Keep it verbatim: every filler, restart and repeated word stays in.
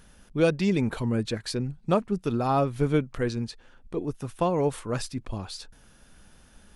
We are dealing, Comrade Jackson, not with the live, vivid present, but with the far-off, rusty past.